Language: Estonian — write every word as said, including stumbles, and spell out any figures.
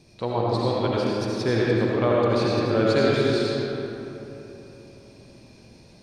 Thomas Scotlandist sertifitseeritud operaator Assistant Drive Services